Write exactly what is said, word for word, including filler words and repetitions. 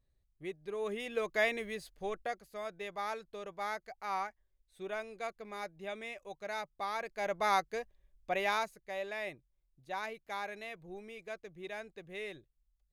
विद्रोहीलोकनि विस्फोटकसँ देबाल तोड़बाक आ सुरङ्गक माध्यमे ओकरा पार करबाक प्रयास कयलनि जाहि कारणेँ भूमिगत भिड़न्त भेल।